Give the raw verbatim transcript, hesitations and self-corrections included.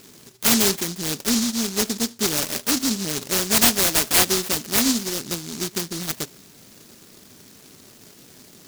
awakened, awakened with a book deal, or openhood, or whatever, like all these, like, what is it that we think we have to